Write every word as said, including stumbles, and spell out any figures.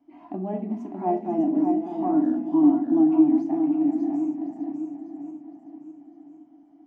And what have you been surprised by that was harder on launching your second business?